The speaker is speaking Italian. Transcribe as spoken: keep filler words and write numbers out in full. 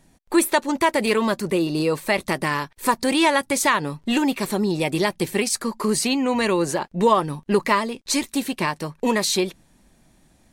Questa puntata di Roma Today è offerta da Fattoria Latte Sano, l'unica famiglia di latte fresco così numerosa. Buono, locale, certificato. Una scelta